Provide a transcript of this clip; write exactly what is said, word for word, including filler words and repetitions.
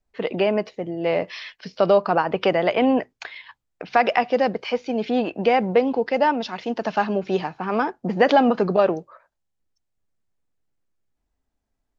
بتفرق جامد في ال- في الصداقة بعد كده، لأن فجأة كده بتحسي إن في جاب بينكوا كده مش عارفين تتفاهموا فيها، فاهمة؟ بالذات لما تكبروا.